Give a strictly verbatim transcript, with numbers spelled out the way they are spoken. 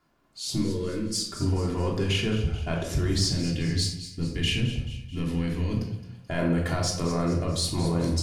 Smolensk voivodeship had three senators, the bishop, the voivode, and the castellan of Smolensk.